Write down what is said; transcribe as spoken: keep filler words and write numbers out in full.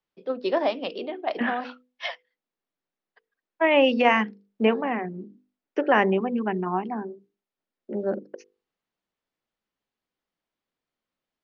Tôi chỉ có thể nghĩ đến vậy thôi. Ây da! Nếu mà tức là nếu mà như bà nói là, ờ